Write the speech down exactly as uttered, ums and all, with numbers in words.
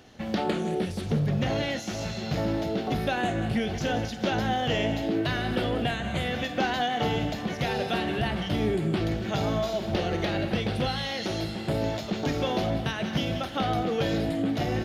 I guess it would be nice if I could touch your body. I know not everybody's got a body like you. Oh, but I gotta think twice before I give my heart away.